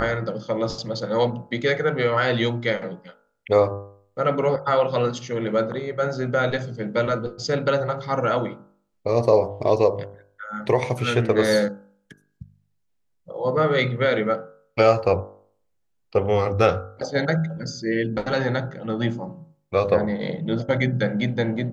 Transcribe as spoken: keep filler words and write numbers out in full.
معين انت بتخلص مثلا، هو بي- كده كده بيبقى معايا اليوم كامل يعني. اه. فانا بروح احاول اخلص الشغل بدري، بنزل بقى الف في البلد، بس هي البلد هناك حر قوي. اه طبعا، اه طبعا. تروحها في الشتاء بس. مثلا هو بقى اجباري بقى. اه طبعا. طب وغردقة؟ بس هناك بس البلد هناك نظيفة، لا طبعا. يعني نظيفة جدا جدا جدا.